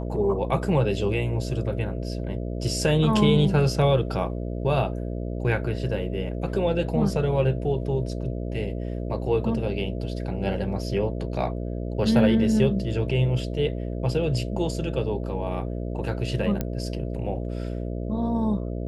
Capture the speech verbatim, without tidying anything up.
こう、あくまで助言をするだけなんですよね。実際に経営に携わるかは顧客次第で、あくまでコンサルはレポートを作って、まあ、こういうことが原因として考えられますよとか、こうしたらいいですよっていう助言をして、まあ、それを実行するかどうかは顧客次第なんですけれども、